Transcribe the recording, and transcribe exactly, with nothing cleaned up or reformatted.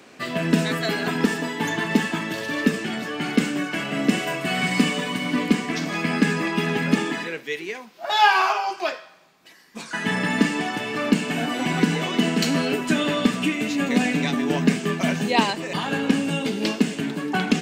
Is it a video? Oh, but... You got me walking. Yeah.